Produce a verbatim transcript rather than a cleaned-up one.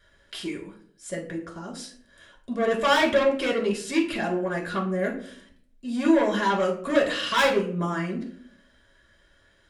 "Q," said Big Klaus. "But if I don't get any sea cattle when I come there, you will have a good hiding, mind."